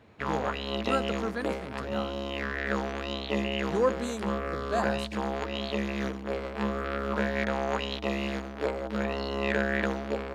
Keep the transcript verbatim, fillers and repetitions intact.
You don't have to prove anything to God. You're being the best.